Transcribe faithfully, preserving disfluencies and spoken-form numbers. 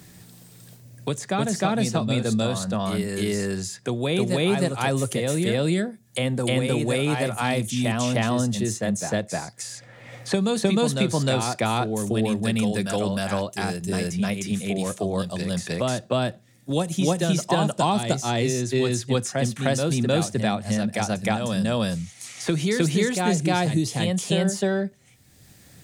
What Scott, what has, Scott has helped me the most on is, is the way the that, way I, that look I look at failure, failure and the and way, the way that, that I view challenges, challenges and setbacks. And setbacks. So most, so people, most know people know Scott for winning, for winning the gold medal at the, at the nineteen eighty-four Olympics. Olympics. But, but what he's, what done, he's done off the off ice, ice is, is what's impressed, impressed me most about him, about him as I've gotten, as I've gotten to know him. So here's, so here's this guy, this guy who's had cancer, cancer